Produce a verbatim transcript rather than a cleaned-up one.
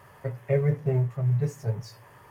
Everything from a distance.